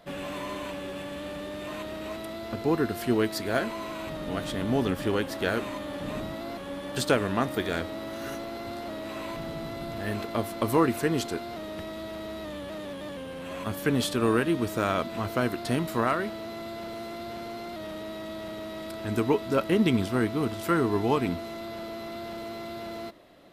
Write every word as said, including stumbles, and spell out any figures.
I bought it a few weeks ago, well actually more than a few weeks ago, just over a month ago, and I've, I've already finished it. I've finished it already with uh, my favourite team, Ferrari, and the, the ending is very good, it's very rewarding.